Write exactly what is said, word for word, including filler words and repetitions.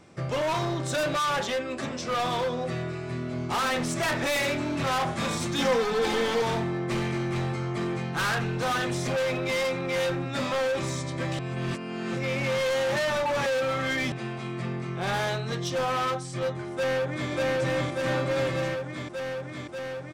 Bull to margin control, I'm stepping off the stool, and I'm swinging in the most peculiar way, and the charts look very, very, very, very